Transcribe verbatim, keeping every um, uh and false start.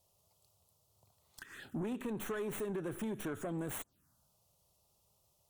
We can trace into the future from this